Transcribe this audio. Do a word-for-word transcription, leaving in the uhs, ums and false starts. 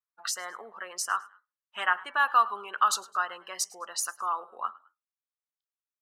uhrinsa herätti pääkaupungin asukkaiden keskuudessa kauhua.